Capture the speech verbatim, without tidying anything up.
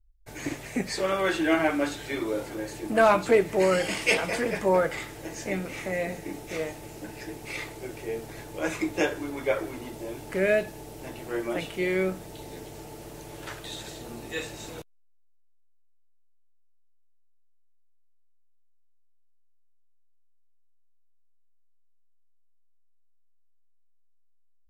So in other words, you don't have much to do uh, for the next few months? No, I'm pretty bored. I'm pretty bored. Same, uh, yeah. Okay. Well, I think that we, we got what we need then. Good. Thank you very much. Thank you. Yes.